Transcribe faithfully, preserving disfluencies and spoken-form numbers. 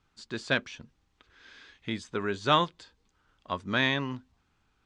It's deception. He's the result of man